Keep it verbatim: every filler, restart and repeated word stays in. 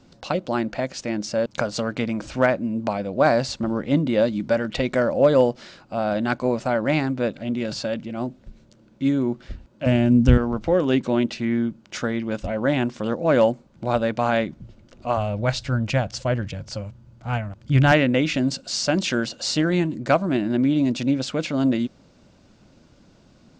pipeline, Pakistan said, because they're getting threatened by the West. Remember, India, you better take our oil uh, and not go with Iran. But India said, you know, you, and they're reportedly going to trade with Iran for their oil while they buy uh, Western jets, fighter jets. So I don't know. United Nations censures Syrian government in a meeting in Geneva, Switzerland.